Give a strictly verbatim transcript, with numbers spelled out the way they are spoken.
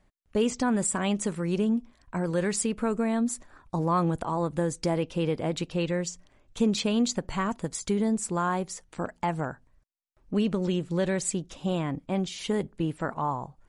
Based on the science of reading, our literacy programs, along with all of those dedicated educators, can change the path of students' lives forever. We believe literacy can and should be for all.